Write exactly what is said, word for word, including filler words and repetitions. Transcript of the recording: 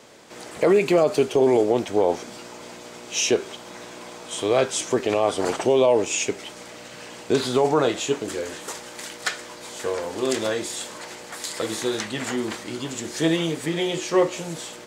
Everything came out to a total of one twelve shipped. So that's freaking awesome. It was twelve dollars shipped. This is overnight shipping, guys. So really nice. Like I said, it gives you he gives you feeding feeding instructions.